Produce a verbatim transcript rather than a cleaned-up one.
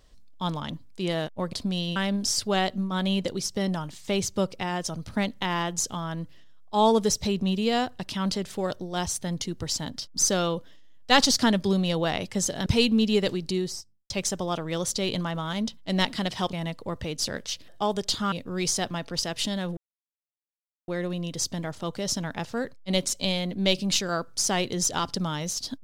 online via Organic Me, time, sweat, money that we spend on Facebook ads, on print ads, on all of this paid media accounted for less than two percent. So that just kind of blew me away because paid media that we do takes up a lot of real estate in my mind, and that kind of helped organic or paid search. All the time reset my perception of where do we need to spend our focus and our effort, and it's in making sure our site is optimized